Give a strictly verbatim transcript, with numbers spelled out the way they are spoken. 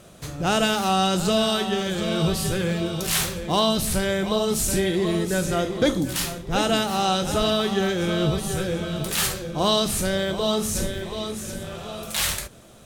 در اعضای حسین آسمان سینه زد. بگو در اعضای حسین آسمان سینه